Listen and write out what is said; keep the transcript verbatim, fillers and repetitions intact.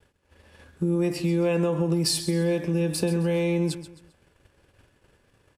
who with you and the Holy Spirit lives and reigns,